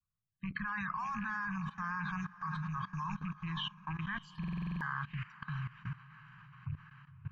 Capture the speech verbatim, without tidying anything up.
Ik krije alle dagen vragen of het nog mogelijk is om wedstrijden te geven.